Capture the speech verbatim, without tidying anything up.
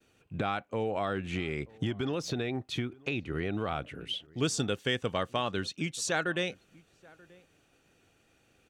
Dot org. You've been listening to Adrian Rogers. Listen to Faith of Our Fathers each Saturday